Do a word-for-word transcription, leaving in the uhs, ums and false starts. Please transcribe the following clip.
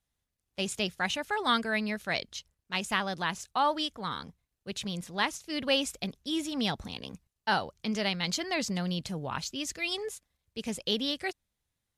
They stay fresher for longer in your fridge. My salad lasts all week long, which means less food waste and easy meal planning. Oh, and did I mention there's no need to wash these greens? Because eighty acres